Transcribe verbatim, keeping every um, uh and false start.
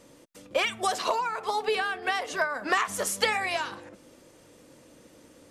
It was horrible beyond measure! Mass hysteria!